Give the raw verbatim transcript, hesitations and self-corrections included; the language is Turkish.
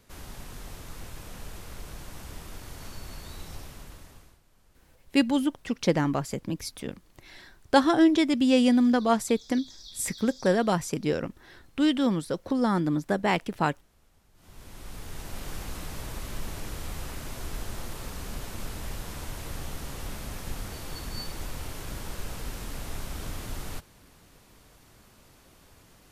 Ve bozuk Türkçeden bahsetmek istiyorum. Daha önce de bir yayınımda bahsettim, sıklıkla da bahsediyorum. Duyduğumuzda, kullandığımızda belki fark